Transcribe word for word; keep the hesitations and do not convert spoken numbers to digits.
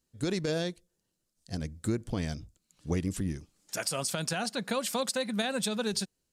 goodie bag, and a good plan waiting for you. That sounds fantastic. Coach, folks, take advantage of it. It's